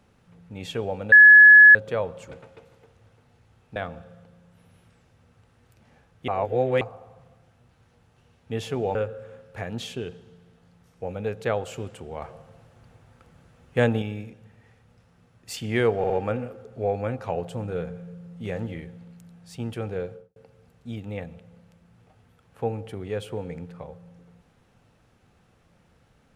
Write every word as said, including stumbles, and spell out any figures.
你是我们的教主，那样把握为你是我们的磐石，我们的教赎主啊！愿你喜悦我们我们口中的言语，心中的意念，奉主耶稣名头。